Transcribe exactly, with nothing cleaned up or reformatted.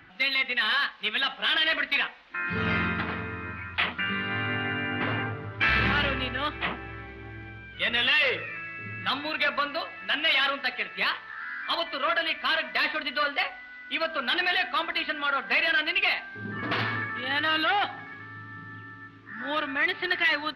ಹದಿನೇಳನೇ ದಿನ ನೀವೆಲ್ಲ ಪ್ರಾಣನೇ ಬಿಡ್ತೀರಾ. ಯಾರು ನೀನು? ಏನೆಲ್ಲ ನಮ್ಮೂರ್ಗೆ ಬಂದು ನನ್ನೇ ಯಾರು ಅಂತ ಕೇಳ್ತೀಯಾ? ಅವತ್ತು ರೋಡಲ್ಲಿ ಕಾರ್ ಡ್ಯಾಶ್ ಹೊಡೆದಿದ್ದು ಅಲ್ದೆ ಇವತ್ತು ನನ್ನ ಮೇಲೆ ಕಾಂಪಿಟೇಷನ್ ಮಾಡೋ ಧೈರ್ಯನ ನಿನಗೆ? ಏನೋ ಮೂರ್ ಮೆಣಸಿನಕಾಯಿ